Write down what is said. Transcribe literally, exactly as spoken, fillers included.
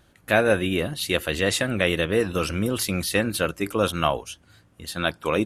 Cada dia s'hi afegeixen gairebé dos mil cinc-cents articles nous i se n'actualitzen